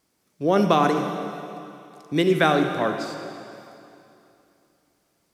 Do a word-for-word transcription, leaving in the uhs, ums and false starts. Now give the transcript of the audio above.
One body, many valued parts.